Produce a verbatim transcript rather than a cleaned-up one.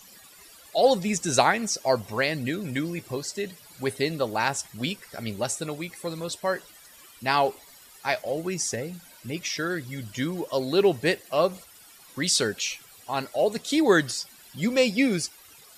All of these designs are brand new, newly posted within the last week. I mean, less than a week for the most part. Now, I always say, make sure you do a little bit of research on all the keywords you may use